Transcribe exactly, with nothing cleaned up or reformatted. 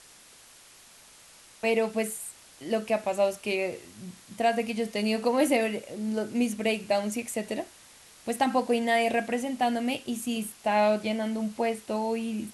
Pero pues lo que ha pasado es que tras de que yo he tenido como ese, bre- lo- mis breakdowns y etcétera, pues tampoco hay nadie representándome y si está llenando un puesto y